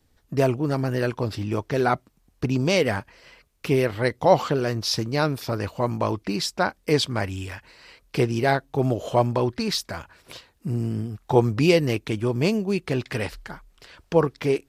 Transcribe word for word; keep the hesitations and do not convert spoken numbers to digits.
de alguna manera el concilio, que la primera que recoge la enseñanza de Juan Bautista es María, que dirá como Juan Bautista, mmm, conviene que yo mengue y que él crezca, porque